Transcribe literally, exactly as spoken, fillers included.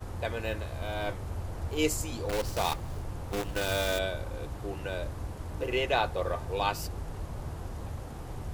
tämmönen ää, esiosa, kun, ää, kun Predator laskee